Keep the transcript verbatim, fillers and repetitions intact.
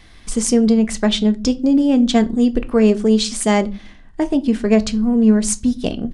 assumed an expression of dignity, and gently but gravely she said, "I think you forget to whom you are speaking.